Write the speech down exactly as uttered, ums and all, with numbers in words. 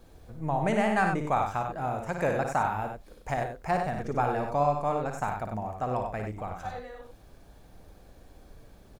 หมอไม่แนะนำดีกว่าครับถ้าเกิดรักษาแพทย์แพทย์แผนปัจจุบันแล้วก็ก็รักษากับหมอตลอดไปดีกว่าครับ